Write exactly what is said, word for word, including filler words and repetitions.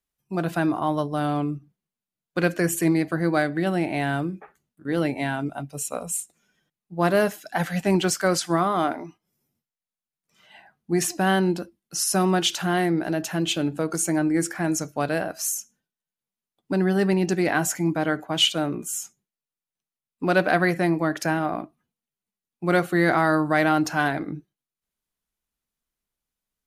What if I'm all alone? What if they see me for who I really am? Really am, emphasis. What if everything just goes wrong? We spend so much time and attention focusing on these kinds of what ifs, when really we need to be asking better questions. What if everything worked out? What if we are right on time?